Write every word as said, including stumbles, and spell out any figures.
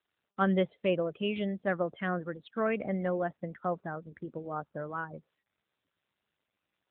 On this fatal occasion, several towns were destroyed and no less than twelve thousand people lost their lives.